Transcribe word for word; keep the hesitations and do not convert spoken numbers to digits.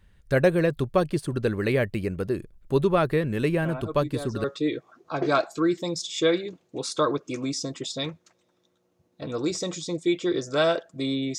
தடகள துப்பாக்கி சுடுதல் விளையாட்டு என்பது பொதுவாக நிலையான துப்பாக்கி சுடுதல். I've got three things to show you. We'll start with the least interesting. And the least interesting feature is that the